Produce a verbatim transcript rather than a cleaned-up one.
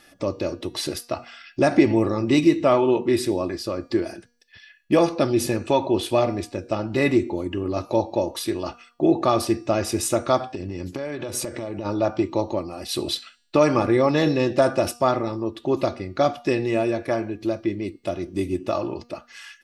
toteutuksesta. Läpimurron digitaulu visualisoi työn. Johtamisen fokus varmistetaan dedikoiduilla kokouksilla. Kuukausittaisessa kapteenien pöydässä käydään läpi kokonaisuus. Toimari on ennen tätä sparrannut kutakin kapteenia ja käynyt läpi mittarit digitaululta.